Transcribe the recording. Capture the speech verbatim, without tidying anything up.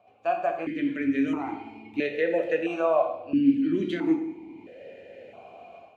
Tanta gente emprendedora que, que hemos tenido mmm, luchas